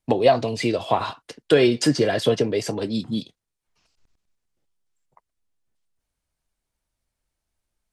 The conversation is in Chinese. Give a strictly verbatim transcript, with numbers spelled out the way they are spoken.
某样东西的话，对自己来说就没什么意义。